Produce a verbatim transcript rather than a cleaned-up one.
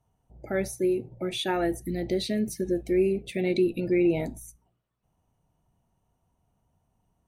parsley, or shallots in addition to the three Trinity ingredients.